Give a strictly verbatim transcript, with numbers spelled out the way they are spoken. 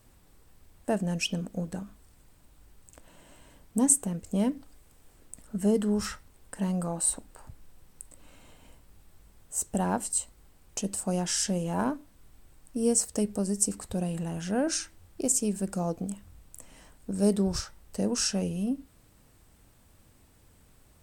wewnętrznym udo. Następnie wydłuż kręgosłup. Sprawdź, czy Twoja szyja jest w tej pozycji, w której leżysz, jest jej wygodnie. Wydłuż tył szyi.